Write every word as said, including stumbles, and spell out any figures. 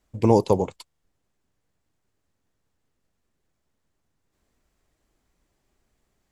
بنقطة برضه.